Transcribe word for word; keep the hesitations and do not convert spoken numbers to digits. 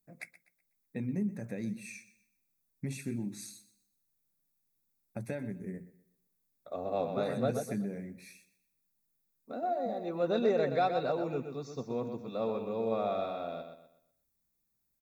ان انت تعيش مش فلوس، هتعمل ايه؟ اه ما واحد ما بس اللي ده يعيش. ما يعني ما ده اللي يرجعنا الاول القصه في برضه في الاول اللي هو